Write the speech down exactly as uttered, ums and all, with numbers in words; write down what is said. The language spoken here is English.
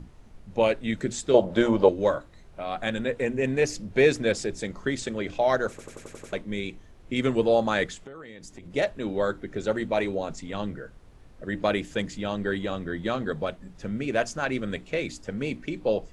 but you could still do the work. Uh, and in, in, in this business, it's increasingly harder for, for, for like me, even with all my experience, to get new work because everybody wants younger. Everybody thinks younger, younger, younger. But to me, that's not even the case. To me, people